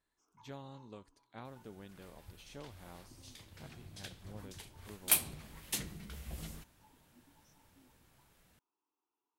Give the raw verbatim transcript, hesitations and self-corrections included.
John looked out of the window of the show house that he had mortgage approval on.